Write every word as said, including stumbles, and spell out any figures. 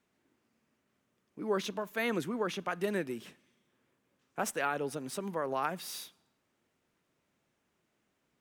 We worship our families. We worship identity. That's the idols in some of our lives.